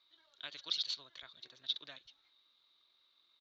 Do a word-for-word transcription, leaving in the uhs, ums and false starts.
А ты в курсе, что слово трахнуть это значит ударить?